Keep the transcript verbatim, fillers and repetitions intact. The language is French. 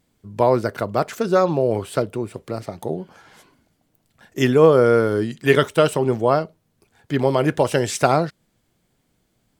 base d'acrobate. Je faisais mon salto sur place encore. Et là, euh, les recruteurs sont venus me voir, puis ils m'ont demandé de passer un stage.